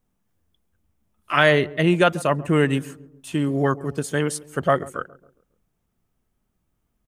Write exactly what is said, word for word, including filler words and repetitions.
I and he got this opportunity to work with this famous photographer.